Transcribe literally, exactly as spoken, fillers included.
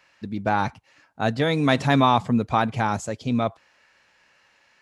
to be back. Uh, during my time off from the podcast, I came up